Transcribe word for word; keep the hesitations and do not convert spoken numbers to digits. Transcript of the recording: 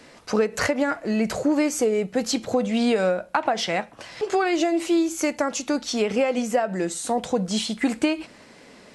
Vous pourrez très bien les trouver, ces petits produits euh, à pas cher. Pour les jeunes filles, c'est un tuto qui est réalisable sans trop de difficultés.